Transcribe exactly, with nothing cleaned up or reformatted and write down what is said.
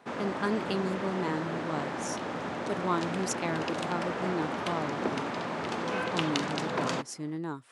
An unamiable man he was, but one whose error would probably not fall upon, if only he would die soon enough.